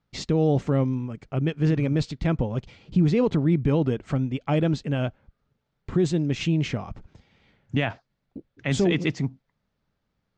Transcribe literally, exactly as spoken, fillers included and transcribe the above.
stole from like a, visiting a mystic temple. Like he was able to rebuild it from the items in a prison machine shop. Yeah. And so it's, it's, it's